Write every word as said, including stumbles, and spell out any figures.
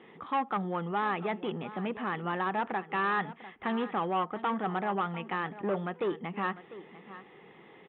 ข้อกังวลว่ายติเนี่ยจะไม่ผ่านวาระรับหลักการทั้งนี้สวก็ต้องระมัดระวังในการลงมตินะคะ